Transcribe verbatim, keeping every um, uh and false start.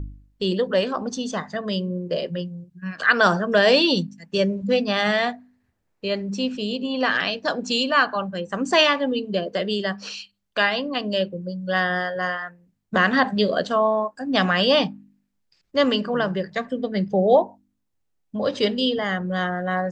thì lúc đấy họ mới chi trả cho mình để mình ăn ở trong đấy, trả tiền thuê nhà, tiền chi phí đi lại, thậm chí là còn phải sắm xe cho mình, để tại vì là cái ngành nghề của mình là là bán hạt nhựa cho các nhà máy ấy, nên mình không làm việc trong trung tâm thành phố, mỗi chuyến đi làm là là